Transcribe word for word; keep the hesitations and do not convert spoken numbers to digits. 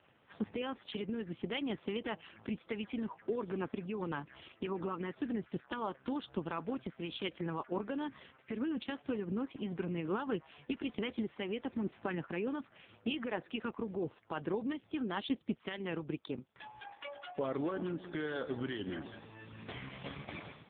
Состоялось очередное заседание Совета представительных органов региона. Его главной особенностью стало то, что в работе совещательного органа впервые участвовали вновь избранные главы и председатели советов муниципальных районов и городских округов. Подробности в нашей специальной рубрике. Парламентское время.